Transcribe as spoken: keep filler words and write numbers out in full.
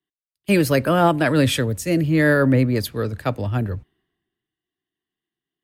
he was like, oh, I'm not really sure what's in here. Maybe it's worth a couple of hundred.